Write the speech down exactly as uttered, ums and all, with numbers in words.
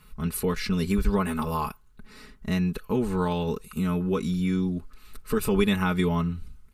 unfortunately. He was running a lot. And overall, you know, what you... First of all, we didn't have you on